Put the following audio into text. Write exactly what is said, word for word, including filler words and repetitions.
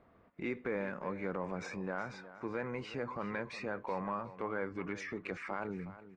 είπε ο γερο-Βασιλιάς, που δεν είχε χωνέψει ακόμα το γαϊδουρίσιο κεφάλι.